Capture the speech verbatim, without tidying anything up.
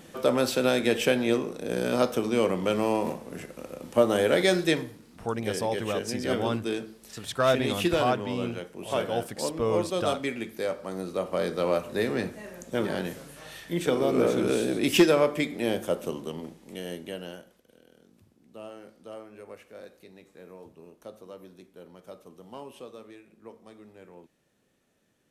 Hatta mesela geçen yıl e, hatırlıyorum ben o Panayır'a geldim. Supporting us all throughout season one, subscribing on Podbean, on Golf Exposed. Orada da birlikte yapmanızda fayda var değil mi? Evet. Yani İnşallah anlaşırız. İki defa pikniğe katıldım. Gene daha, daha önce başka etkinlikleri oldu. Katılabildiklerime katıldım. Mausa'da bir lokma günleri oldu.